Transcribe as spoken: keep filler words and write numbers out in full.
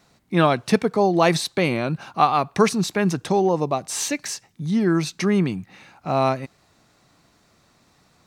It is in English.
You know, a typical lifespan, uh, a person spends a total of about six years dreaming. Uh,